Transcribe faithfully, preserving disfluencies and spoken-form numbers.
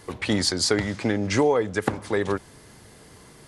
pieces so you can enjoy different flavors.